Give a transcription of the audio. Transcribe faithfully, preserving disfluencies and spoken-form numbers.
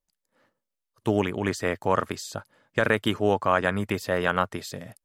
Tuuli ulisee korvissa ja reki huokaa ja nitisee ja natisee.